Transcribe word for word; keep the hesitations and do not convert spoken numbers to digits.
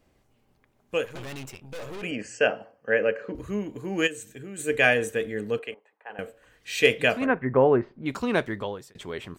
But who, of any team. But who do you sell, right? Like who who who is who's the guys that you're looking to kind of shake you up? Clean up your goalies. You clean up your goalie situation